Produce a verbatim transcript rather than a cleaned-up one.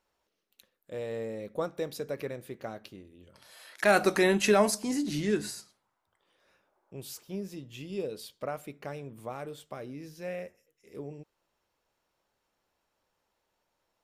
É, quanto tempo você tá querendo ficar aqui, João? Cara, tô querendo tirar uns quinze dias. Uns quinze dias para ficar em vários países é. Eu